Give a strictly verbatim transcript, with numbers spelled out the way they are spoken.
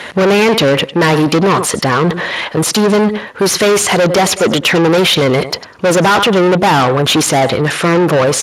When they entered, Maggie did not sit down, and Stephen, whose face had a desperate determination in it, was about to ring the bell when she said in a firm voice,